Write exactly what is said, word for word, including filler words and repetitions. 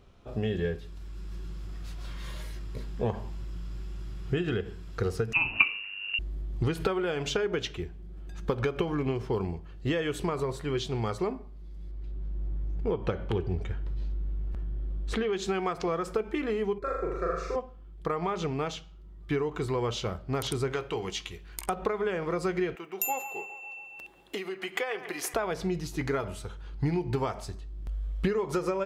Отмерять. О, видели? Красота. Выставляем шайбочки в подготовленную форму. Я ее смазал сливочным маслом. Вот так плотненько. Сливочное масло растопили и вот так вот хорошо промажем наш пирог из лаваша, наши заготовочки. Отправляем в разогретую духовку и выпекаем при ста восьмидесяти градусах минут двадцать. Пирог зазолотился.